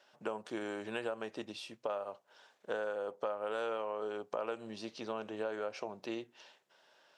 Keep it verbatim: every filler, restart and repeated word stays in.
Donc, euh, je n'ai jamais été déçu par, euh, par, leur, euh, par leur musique qu'ils ont déjà eu à chanter.